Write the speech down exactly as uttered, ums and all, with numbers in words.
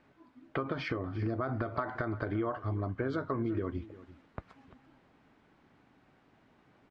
Tot això llevat de pacte anterior amb l'empresa que el millori.